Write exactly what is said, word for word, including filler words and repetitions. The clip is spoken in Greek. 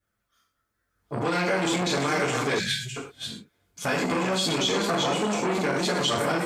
Οπότε αν κάποιος είναι σε Microsoft θέσεις, θα έχει πρόσβαση στην ουσία στα passwords που έχει κρατήσει από Safari